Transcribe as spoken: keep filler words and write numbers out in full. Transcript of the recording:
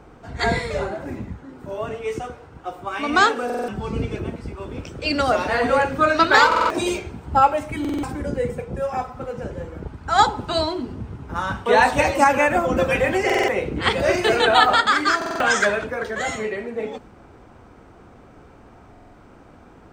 और ये सब अफवाहें हैं, बस अनफॉलो नहीं करना किसी को भी, इग्नोर अनफॉलो मम्मा कि आप इसकी लास्ट वीडियो देख सकते हो, आपको पता चल जाएगा। ओ बूम। हां क्या क्या क्या कह रहे हो? फोटो वीडियो नहीं देख रहे, गलत करके ना वीडियो नहीं देख।